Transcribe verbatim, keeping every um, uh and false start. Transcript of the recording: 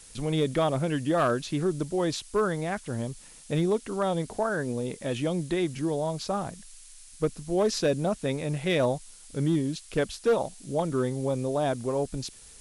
When he had gone a hundred yards, he heard the boys spurring after him, and he looked around inquiringly as young Dave drew alongside. But the boy said nothing, and Hale, amused, kept still, wondering when the lad would open.